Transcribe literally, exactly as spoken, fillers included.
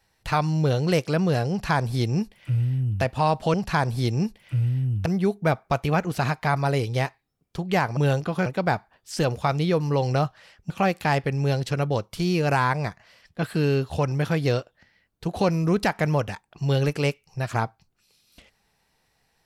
ทำเหมืองเหล็กและเหมืองถ่านหินแต่พอพ้นถ่านหินอันยุคแบบปฏิวัติอุตสาหกรรมอะไรอย่างเงี้ยทุกอย่างเมืองก็ก็แบบเสื่อมความนิยมลงเนาะค่อยกลายเป็นเมืองชนบทที่ร้างอ่ะก็คือคนไม่ค่อยเยอะทุกคนรู้จักกันหมดอ่ะเมืองเล็กๆนะครับ